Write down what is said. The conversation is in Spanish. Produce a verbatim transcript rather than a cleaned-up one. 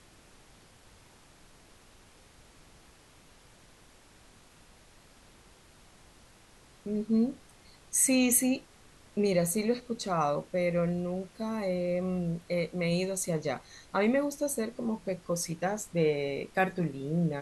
Ujú. Sí, sí, mira, sí lo he escuchado, pero nunca he, mm, eh, me he ido hacia allá. A mí me gusta hacer como que cositas de cartulina.